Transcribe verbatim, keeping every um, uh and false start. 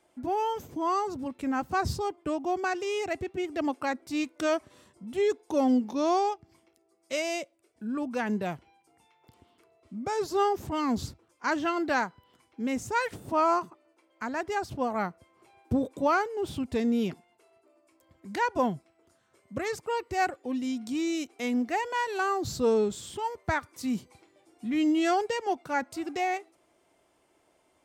Gabon, France, Burkina Faso, Togo, Mali, République démocratique du Congo et l'Ouganda. Besoin France, agenda, message fort à la diaspora. Pourquoi nous soutenir? Gabon, Brice-Clotaire Oligui Nguema lance son parti, l'Union démocratique des